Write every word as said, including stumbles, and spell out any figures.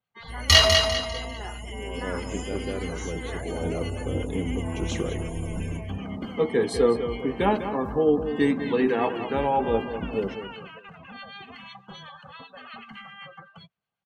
Uh, get that data in place to line up uh, input just right. Okay, so we've got our whole gate laid out. We've got all the, the